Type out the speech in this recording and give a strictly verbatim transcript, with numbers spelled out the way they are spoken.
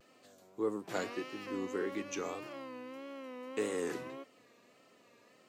Whoever packed it didn't do a very good job. And